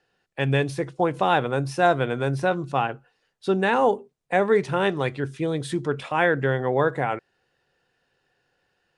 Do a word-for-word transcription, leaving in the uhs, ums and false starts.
and then six point five, and then seven, and then seven point five. So now every time like you're feeling super tired during a workout,